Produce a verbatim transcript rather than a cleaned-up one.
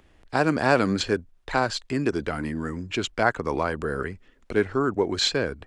Adam Adams had passed into the dining room just back of the library, but had heard what was said.